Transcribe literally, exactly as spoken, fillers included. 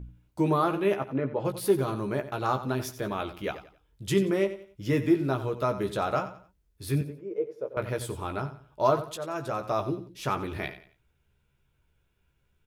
कुमार ने अपने बहुत से गानों में अलापना इस्तेमाल किया, जिनमें ये दिल न होता बेचारा, ज़िंदगी एक सफ़र है सुहाना और चला जाता हूँ शामिल हैं।